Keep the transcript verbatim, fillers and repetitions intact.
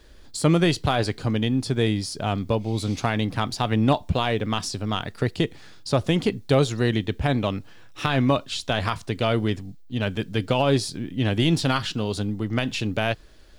Some of these players are coming into these um, bubbles and training camps having not played a massive amount of cricket. So I think it does really depend on how much they have to go with, you know, the, the guys, you know, the internationals, and we've mentioned Bear.